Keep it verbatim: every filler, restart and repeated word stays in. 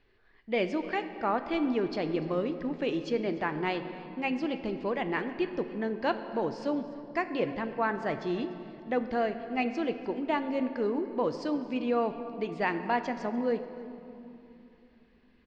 Để du khách có thêm nhiều trải nghiệm mới thú vị trên nền tảng này, ngành du lịch thành phố Đà Nẵng tiếp tục nâng cấp, bổ sung các điểm tham quan giải trí. Đồng thời, ngành du lịch cũng đang nghiên cứu bổ sung video định dạng ba trăm sáu mươi